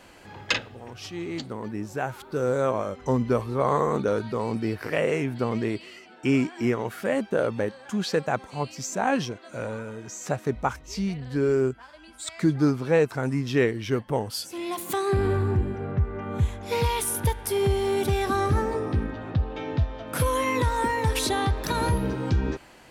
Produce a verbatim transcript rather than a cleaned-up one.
Branché dans des afters underground, dans des raves, dans des... Et, et en fait, ben, tout cet apprentissage, euh, ça fait partie de ce que devrait être un D J, je pense. C'est la fin, les statues des reins coulent dans leur chagrin.